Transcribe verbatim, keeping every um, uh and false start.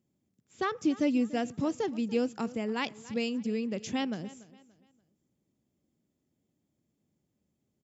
Some Twitter users posted videos of their lights swaying during the tremors.